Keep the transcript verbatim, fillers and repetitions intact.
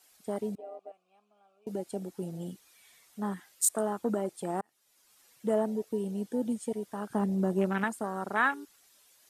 cari jawabannya melalui baca buku ini. Nah, setelah aku baca, dalam buku ini tuh diceritakan bagaimana seorang